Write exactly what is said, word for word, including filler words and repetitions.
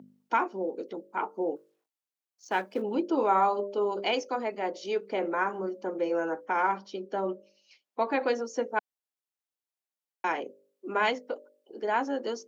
Pavor, eu tenho pavor. Sabe que é muito alto, é escorregadio, porque é mármore também lá na parte, então qualquer coisa você vai, mas graças a Deus